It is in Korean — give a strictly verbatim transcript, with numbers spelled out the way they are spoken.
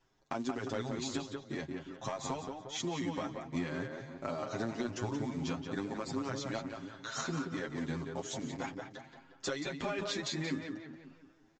안전벨트 알고 계시죠? 예. 과속, 신호 위반, 예. 아, 가장 중요한 졸음 운전, 이런 것만 생각하시면 큰, 예, 문제는 없습니다. 자, 일팔칠칠 님.